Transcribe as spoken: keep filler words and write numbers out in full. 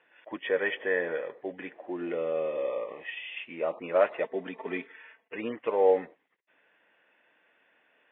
cucerește publicul și admirația publicului printr-o